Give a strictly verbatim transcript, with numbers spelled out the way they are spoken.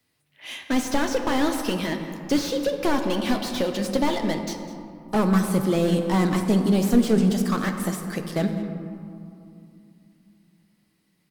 I started by asking her, does she think gardening helps children's development? Oh, massively. Um, I think, you know, some children just can't access the curriculum.